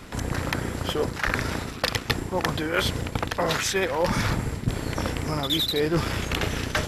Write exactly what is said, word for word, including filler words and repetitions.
So what we'll do is I'll set off when I refpedal